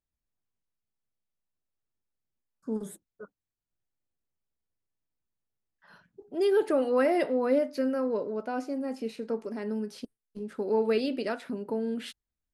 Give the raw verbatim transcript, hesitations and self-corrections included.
吐司那个种我也我也真的我我到现在其实都不太弄得清楚。我唯一比较成功